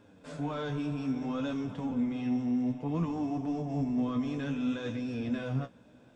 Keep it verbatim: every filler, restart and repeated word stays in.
أفواههم ولم تؤمن قلوبهم ومن الذين